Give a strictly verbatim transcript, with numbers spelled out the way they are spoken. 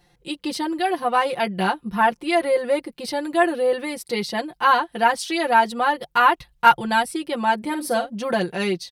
ई किशनगढ़ हवाई अड्डा भारतीय रेलवेक किशनगढ़ रेलवे स्टेशन आ राष्ट्रीय राजमार्ग आठ आ उनासी के माध्यमसँ जुड़ल अछि।